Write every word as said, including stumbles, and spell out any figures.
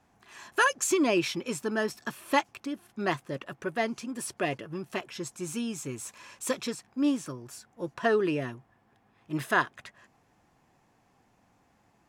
Vaccination is the most effective method of preventing the spread of infectious diseases, such as measles or polio. In fact,